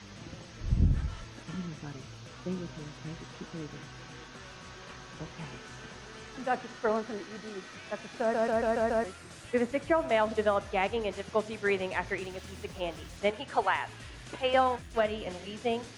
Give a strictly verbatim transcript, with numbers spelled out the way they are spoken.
Everybody, stay with me, okay? Just keep moving. Okay. Doctor Sperlin from the E D. Doctor Sud. We have a six-year-old male who developed gagging and difficulty breathing after eating a piece of candy. Then he collapsed, pale, sweaty, and wheezing.